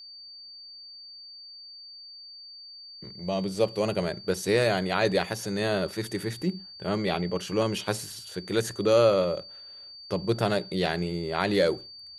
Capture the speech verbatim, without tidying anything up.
ما بالظبط، وانا كمان. بس هي يعني عادي، احس ان هي خمسين خمسين تمام. يعني برشلونة مش حاسس في الكلاسيكو ده طبتها انا يعني عالية قوي.